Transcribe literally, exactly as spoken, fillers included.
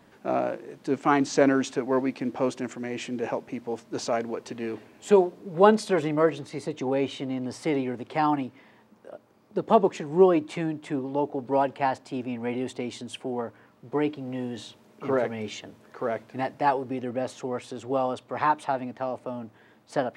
uh, to find centers to where we can post information to help people decide what to do. So once there's an emergency situation in the city or the county, the public should really tune to local broadcast T V and radio stations for breaking news Correct. information. Correct. And that, that would be their best source, as well as perhaps having a telephone set up